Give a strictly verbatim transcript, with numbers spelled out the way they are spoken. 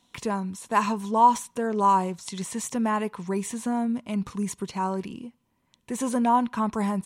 victims that have lost their lives due to systematic racism and police brutality. This is a non-comprehensive